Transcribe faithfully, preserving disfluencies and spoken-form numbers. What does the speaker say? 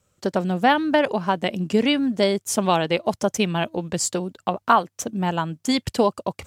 av november och hade en grym dejt som varade i åtta timmar och bestod av allt mellan deep talk och